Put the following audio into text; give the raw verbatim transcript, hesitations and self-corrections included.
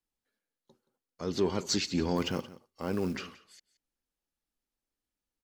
Also hat sich die heute einund